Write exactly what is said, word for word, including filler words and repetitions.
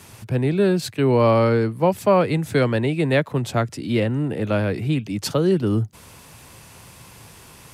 Pernille skriver, hvorfor indfører man ikke nærkontakt i anden eller helt i tredje led?